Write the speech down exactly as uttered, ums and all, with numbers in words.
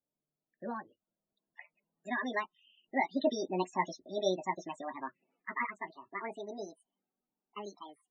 Who are you? You know what I mean? Like, look, he could be the next Turkish, he could be the Turkish Messi or whatever. I, I, I just don't care. Like, honestly, we need elite players.